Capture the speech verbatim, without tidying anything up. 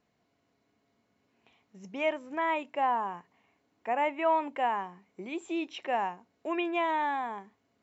сбер знайка коровенка лисичка у меня